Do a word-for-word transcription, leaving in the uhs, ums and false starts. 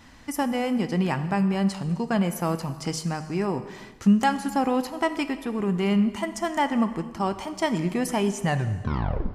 에서는 여전히 양방면 전 구간에서 정체 심하고요. 분당 수서로 청담대교 쪽으로는 탄천 나들목부터 탄천 일 교 사이 지나는